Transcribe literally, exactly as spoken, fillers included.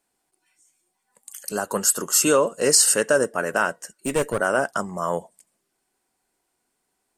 La construcció és feta de paredat i decorada amb maó.